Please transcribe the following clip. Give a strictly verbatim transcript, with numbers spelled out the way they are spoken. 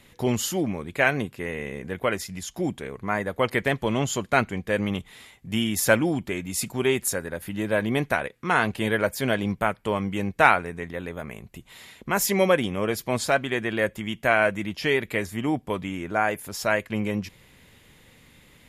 consumo di carni che, del quale si discute ormai da qualche tempo non soltanto in termini di salute e di sicurezza della filiera alimentare, ma anche in relazione all'impatto ambientale degli allevamenti. Massimo Marino, responsabile delle attività di ricerca e sviluppo di Life Cycling Engineering.